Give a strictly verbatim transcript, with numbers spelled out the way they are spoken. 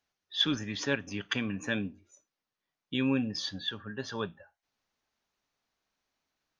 S udlis ara d-yeqqimen tameddit, i win nessensu fell-as wadda.